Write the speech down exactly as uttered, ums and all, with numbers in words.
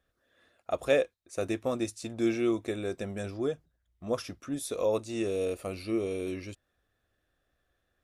Après, ça dépend des styles de jeu auxquels t'aimes bien jouer. Moi, je suis plus ordi, euh, enfin, jeu, euh, jeu